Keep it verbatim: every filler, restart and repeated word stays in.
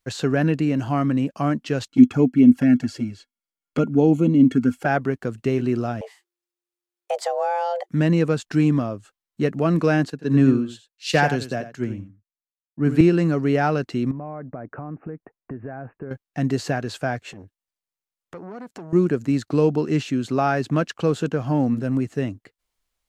where serenity and harmony aren't just utopian fantasies, but woven into the fabric of daily life. It's a world many of us dream of, yet one glance at the news shatters that dream, revealing a reality marred by conflict, disaster, and dissatisfaction. But what if the root of these global issues lies much closer to home than we think?